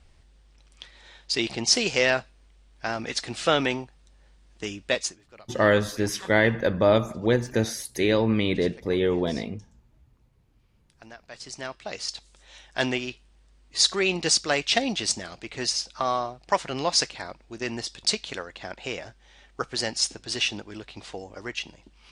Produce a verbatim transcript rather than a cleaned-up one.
So you can see here, um, it's confirming the bets that we've got up. Are as described above, with the stalemated player winning. And that bet is now placed. And the screen display changes now because our profit and loss account within this particular account here represents the position that we're looking for originally.